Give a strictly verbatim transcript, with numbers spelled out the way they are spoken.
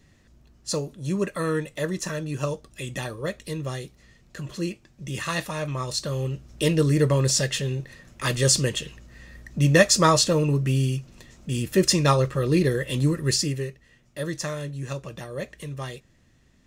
So you would earn every time you help a direct invite complete the high five milestone in the leader bonus section I just mentioned. The next milestone would be the fifteen dollars per leader, and you would receive it every time you help a direct invite